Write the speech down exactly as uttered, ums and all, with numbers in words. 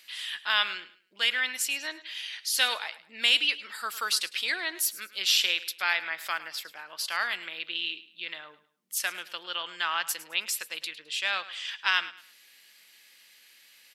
Um, later in the season. So maybe her first appearance is shaped by my fondness for Battlestar, and maybe, you know, some of the little nods and winks that they do to the show. Um,